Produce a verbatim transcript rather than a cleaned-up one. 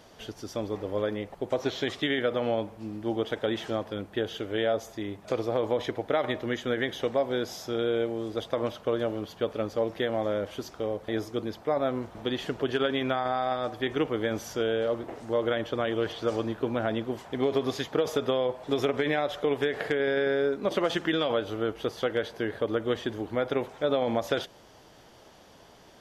Wszyscy są zadowoleni. Chłopacy szczęśliwi, wiadomo, długo czekaliśmy na ten pierwszy wyjazd i tor zachowywał się poprawnie. Tu mieliśmy największe obawy z, ze sztabem szkoleniowym, z Piotrem Solkiem, ale wszystko jest zgodnie z planem. Byliśmy podzieleni na dwie grupy, więc była ograniczona ilość zawodników, mechaników i było to dosyć proste do, do zrobienia, aczkolwiek no, trzeba się pilnować, żeby przestrzegać tych odległości dwóch metrów. Wiadomo, maseczki.